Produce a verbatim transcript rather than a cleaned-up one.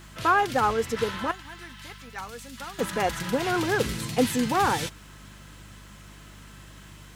five dollars to get one hundred fifty dollars in bonus bets, win or lose, and see why